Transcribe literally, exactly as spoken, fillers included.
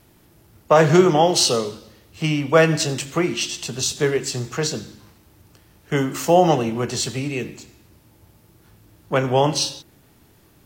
by whom also he went and preached to the spirits in prison, who formerly were disobedient, when once,